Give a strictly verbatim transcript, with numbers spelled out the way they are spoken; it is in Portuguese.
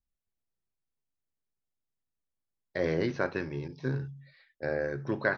É, exatamente. Uh, colocar